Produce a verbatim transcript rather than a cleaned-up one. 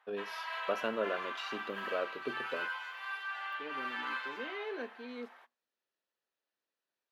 Pues pasando la nochecita un rato. ¿Tú qué tal? Qué bueno, pues bien, aquí